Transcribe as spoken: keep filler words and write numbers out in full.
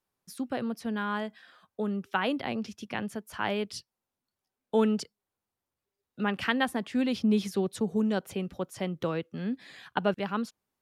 super emotional und weint eigentlich die ganze Zeit. Und man kann das natürlich nicht so zu hundertzehn Prozent deuten, aber wir haben es